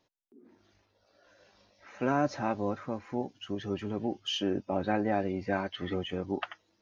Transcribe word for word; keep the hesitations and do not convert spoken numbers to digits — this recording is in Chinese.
弗拉查博特夫足球俱乐部是保加利亚的一家足球俱乐部。